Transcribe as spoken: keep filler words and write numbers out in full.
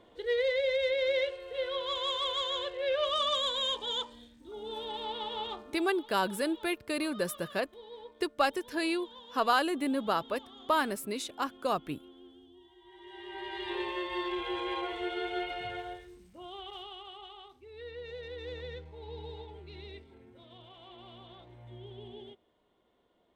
تِمن کاغذن پٮ۪ٹھ کٔرِو دستخط تہٕ پتہٕ تھٲیِو حوالہٕ دِنہٕ باپتھ پانس نِش اکھ کاپی۔